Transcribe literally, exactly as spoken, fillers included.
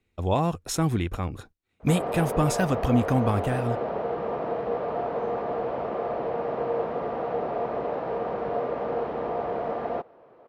avoir sans vous les prendre. Mais quand vous pensez à votre premier compte bancaire, là,